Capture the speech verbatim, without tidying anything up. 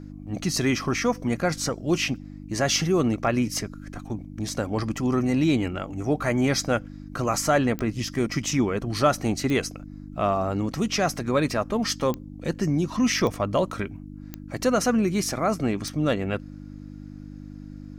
Никита Сергеевич Хрущев, мне кажется, очень изощренный политик, такой, не знаю, может быть, уровня Ленина. У него, конечно, колоссальное политическое чутье, это ужасно интересно. А, но вот вы часто говорите о том, что это не Хрущев отдал Крым. Хотя, на самом деле, есть разные воспоминания на это.